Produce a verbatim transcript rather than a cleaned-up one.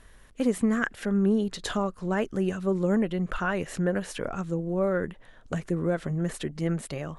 It is not for me to talk lightly of a learned and pious minister of the word like the Reverend Mister Dimsdale.